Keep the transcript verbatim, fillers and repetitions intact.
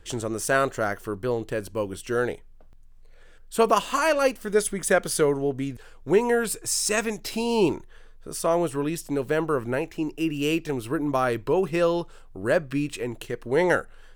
on the soundtrack for Bill and Ted's Bogus Journey. So the highlight for this week's episode will be Wingers seventeen. The song was released in November of nineteen eighty-eight and was written by Beau Hill, Reb Beach, and Kip Winger.